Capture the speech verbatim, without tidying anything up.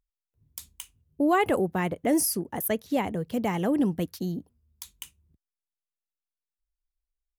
Uwa da uba da ɗansu a tsakiya ɗauke da launin baƙi.